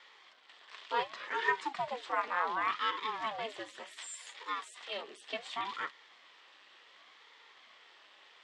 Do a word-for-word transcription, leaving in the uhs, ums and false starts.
But I have to cook it for an hour and it releases this, these fumes. Get strong.